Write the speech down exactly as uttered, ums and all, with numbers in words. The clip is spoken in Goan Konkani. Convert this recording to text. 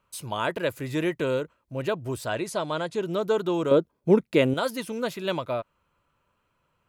स्मार्ट रॅफ्रिजरेटर म्हज्या भुसारी सामानाचेर नदर दवरत म्हूण केन्नाच दिसूंक नाशिल्लें म्हाका.